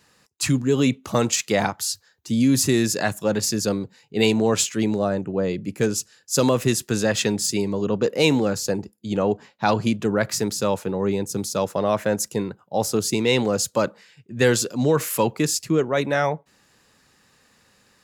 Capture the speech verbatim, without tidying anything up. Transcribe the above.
to really punch gaps, to use his athleticism in a more streamlined way, because some of his possessions seem a little bit aimless, and, you know, how he directs himself and orients himself on offense can also seem aimless, but there's more focus to it right now.